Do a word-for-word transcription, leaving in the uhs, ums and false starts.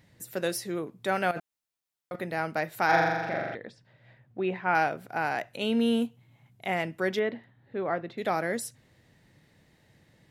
For those who don't know, it's broken down by five characters. We have uh, Amy and Bridget, who are the two daughters.